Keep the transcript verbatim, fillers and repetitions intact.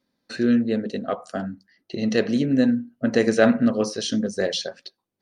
fühlen wir mit den Opfern, den Hinterbliebenen und der gesamten russischen Gesellschaft.